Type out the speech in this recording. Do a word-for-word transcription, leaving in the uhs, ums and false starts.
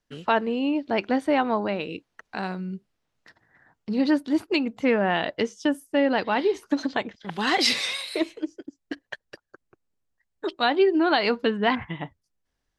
funny. Like, let's say I'm awake, um, and you're just listening to it. It's just so like, why do you snore like that? What? Why do you snore like you're possessed?